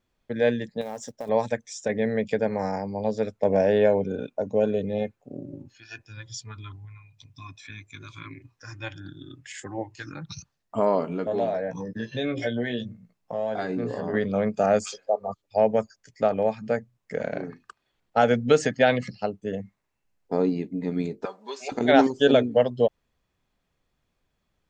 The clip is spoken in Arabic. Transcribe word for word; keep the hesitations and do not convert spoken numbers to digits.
بالليل الاتنين عايز تطلع لوحدك تستجم كده مع المناظر الطبيعية والأجواء اللي هناك، وفي حتة هناك اسمها اللاجونة ممكن تقعد فيها كده، فاهم، تحضر الشروق كده. اه، اللاجونة. فلا يعني الاتنين حلوين. اه الاتنين ايوه. حلوين لو انت عايز تطلع مع صحابك تطلع لوحدك. آه، مم. هتتبسط يعني في الحالتين. طيب جميل. طب بص، ممكن خلينا احكي لك مثلا. برضو